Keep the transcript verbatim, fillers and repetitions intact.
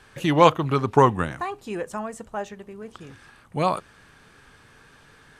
Becky, welcome to the program. Thank you. It's always a pleasure to be with you. Well,